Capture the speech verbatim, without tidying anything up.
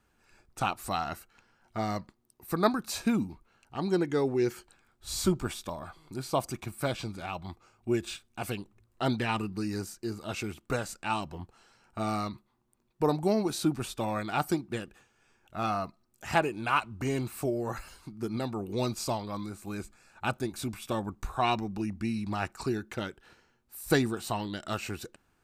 top five. Uh, for number two, I'm going to go with Superstar. This is off the Confessions album, which I think undoubtedly is, is Usher's best album. Um, but I'm going with Superstar, and I think that uh, had it not been for the number one song on this list, I think Superstar would probably be my clear-cut favorite song that Usher's